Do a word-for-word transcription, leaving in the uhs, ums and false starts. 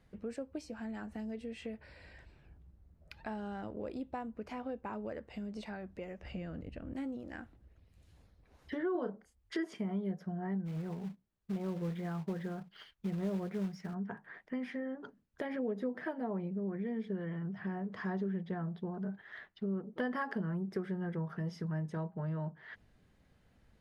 也不是说不喜欢两三个，就是呃，我一般不太会把我的朋友介绍给别的朋友那种。那你呢？其实我之前也从来没有没有过这样，或者也没有过这种想法，但是但是我就看到一个我认识的人，他他就是这样做的，就但他可能就是那种很喜欢交朋友，